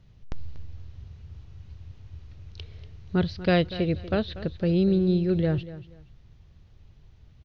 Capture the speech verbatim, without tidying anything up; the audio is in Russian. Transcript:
морская черепашка по имени юляшка